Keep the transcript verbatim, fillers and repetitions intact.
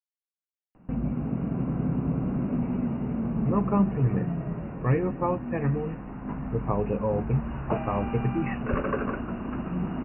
No compliment. Pray without ceremony, without the organ, without repetition.